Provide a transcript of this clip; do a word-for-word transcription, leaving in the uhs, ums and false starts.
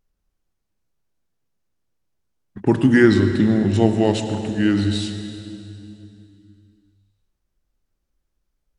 Portuguesa, tenho os avós portugueses.